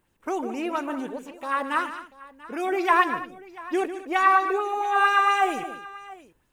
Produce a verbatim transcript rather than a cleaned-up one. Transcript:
พรุ่งนี้วันวันหยุดราชการนะรู้หรือยังหยุดยาวด้วย